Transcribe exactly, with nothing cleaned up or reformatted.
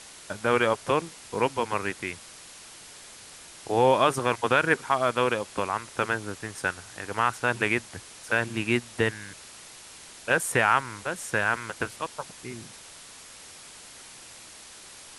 دوري ابطال اوروبا مرتين، وهو اصغر مدرب حقق دوري ابطال، عنده ثمانية وثلاثين سنة. يا جماعة سهل جدا، سهل جدا. بس يا عم، بس يا عم، انت بتفكر في ايه؟